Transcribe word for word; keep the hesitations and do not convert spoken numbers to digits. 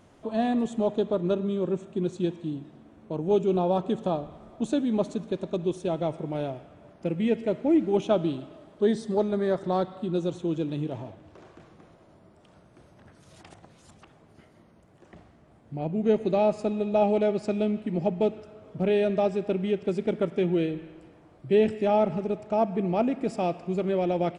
तो ऐन उस मौके पर नरमी और रिफ़्क़ की नसीहत की और वो जो नावाकिफ़ था उसे भी मस्जिद के तक़द्दुस से आगाह फरमाया। तरबियत का कोई गोशा भी तो इस मुअल्लिम अखलाक की नज़र से ओझल नहीं रहा। महबूब खुदा सल्लल्लाहु अलैहि वसल्लम की मोहब्बत भरे अंदाज़ तरबियत का जिक्र करते हुए बेख्तियार हज़रत काब बिन मालिक के साथ गुजरने वाला वाक़या